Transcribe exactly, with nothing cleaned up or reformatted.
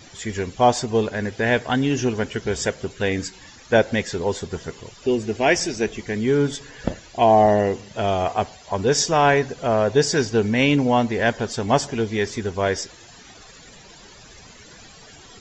procedure impossible, and if they have unusual ventricular septal planes, that makes it also difficult. Those devices that you can use are uh, up on this slide. Uh, this is the main one, the Amplatzer muscular V I C device.